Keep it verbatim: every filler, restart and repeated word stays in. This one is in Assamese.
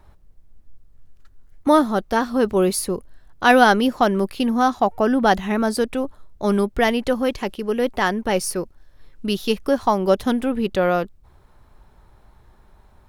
মই হতাশ হৈ পৰিছো আৰু আমি সন্মুখীন হোৱা সকলো বাধাৰ মাজতো অনুপ্ৰাণিত হৈ থাকিবলৈ টান পাইছো, বিশেষকৈ সংগঠনটোৰ ভিতৰত।